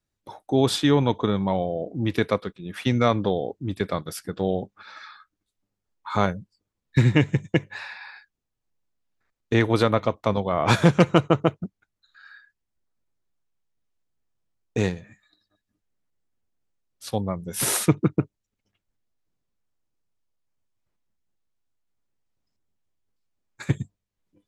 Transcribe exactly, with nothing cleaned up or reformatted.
北欧仕様の車を見てたときにフィンランドを見てたんですけど、はい。英語じゃなかったのがええ、そうなんです。